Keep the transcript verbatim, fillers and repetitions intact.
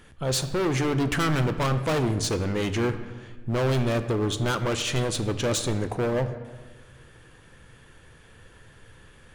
I suppose you were determined upon fighting, said the Major, knowing that there was not much chance of adjusting the quarrel.